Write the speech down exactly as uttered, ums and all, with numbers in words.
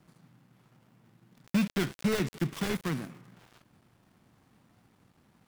Teach your kids to pray for them.